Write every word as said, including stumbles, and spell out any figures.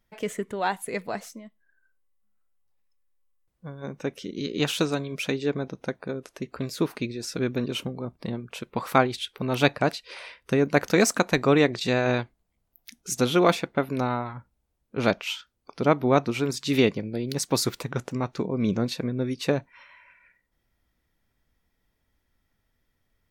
takie sytuacje właśnie. Tak, jeszcze zanim przejdziemy do, tak, do tej końcówki, gdzie sobie będziesz mogła, nie wiem, czy pochwalić, czy ponarzekać, to jednak to jest kategoria, gdzie zdarzyła się pewna rzecz, która była dużym zdziwieniem, no i nie sposób tego tematu ominąć, a mianowicie